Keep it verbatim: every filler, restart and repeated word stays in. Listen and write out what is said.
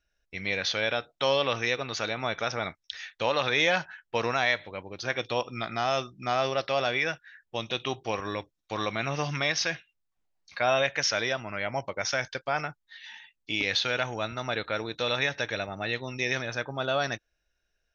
Y mira, eso era todos los días cuando salíamos de clase. Bueno, todos los días por una época, porque tú sabes que todo, na- nada, nada dura toda la vida. Ponte tú por lo, por lo menos dos meses, cada vez que salíamos, nos íbamos para casa de este pana. Y eso era jugando Mario Kart Wii todos los días hasta que la mamá llegó un día y dijo, mira, ¿sabes cómo es la vaina?